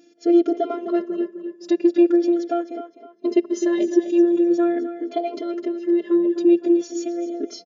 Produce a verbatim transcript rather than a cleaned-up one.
So he put them on quickly, stuck his papers in his pocket, and took besides a few under his arm, intending to look them through at home to make the necessary notes.